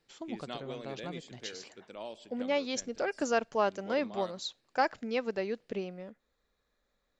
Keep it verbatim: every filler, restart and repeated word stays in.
сумму, которую вам должна быть начислена. У меня есть не только зарплата, но и бонус. Как мне выдают премию?